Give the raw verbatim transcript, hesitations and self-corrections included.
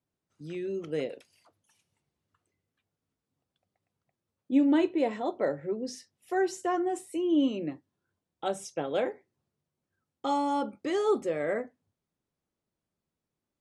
you live. You might be a helper who's first on the scene, a speller, a builder,